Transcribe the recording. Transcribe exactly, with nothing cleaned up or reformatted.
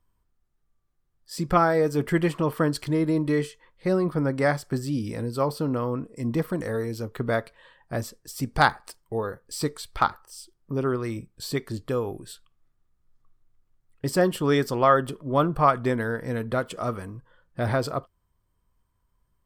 Cipaille is a traditional French-Canadian dish hailing from the Gaspésie and is also known in different areas of Quebec as cipat or six pats, literally six doughs. Essentially, it's a large one-pot dinner in a Dutch oven that has up